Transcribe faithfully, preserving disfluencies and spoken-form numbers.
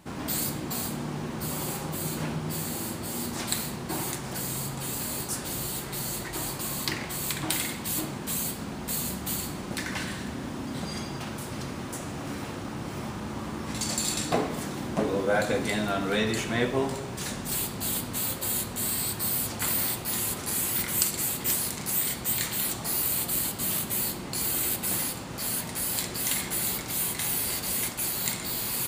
Go back again on reddish maple.